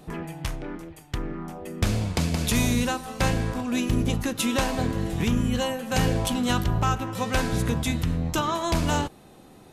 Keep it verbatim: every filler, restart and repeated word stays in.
Tu l'appelles pour lui dire que tu l'aimes, lui révèle qu'il n'y a pas de problème puisque tu t'en vas.